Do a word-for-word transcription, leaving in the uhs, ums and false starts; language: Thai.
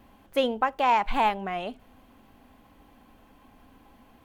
จริงปะแกแพงไหม